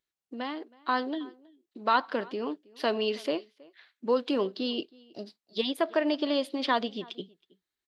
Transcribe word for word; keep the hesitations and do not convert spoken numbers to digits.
मैं आज ना बात करती हूँ समीर से, बोलती हूँ कि य यही सब करने के लिए इसने शादी की थी।